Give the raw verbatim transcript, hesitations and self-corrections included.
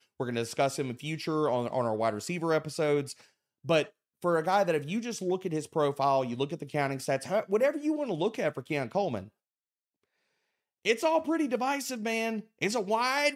We're going to discuss him in future on, on our wide receiver episodes. But for a guy that if you just look at his profile, you look at the counting stats, whatever you want to look at for Keon Coleman, it's all pretty divisive, man. It's a wide